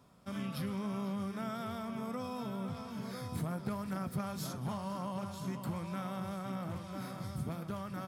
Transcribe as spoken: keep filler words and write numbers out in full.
جونم رو فدا نفس هات میکنم، فدا